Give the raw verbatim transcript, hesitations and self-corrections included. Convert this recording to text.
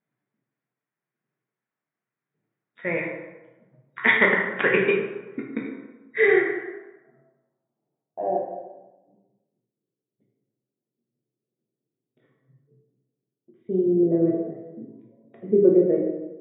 Sí, sí. Ah, sí, la verdad, sí. Así fue que soy.